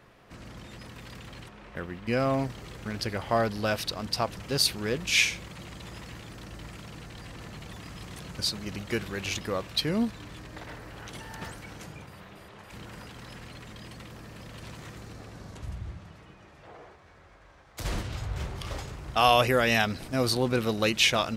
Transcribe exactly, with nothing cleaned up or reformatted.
There we go. We're going to take a hard left on top of this ridge. This will be the good ridge to go up to. Oh, here I am. That was a little bit of a late shot,